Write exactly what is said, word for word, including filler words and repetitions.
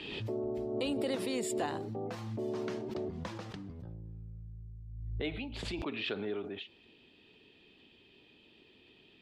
Entrevista. Em vinte e cinco de janeiro deste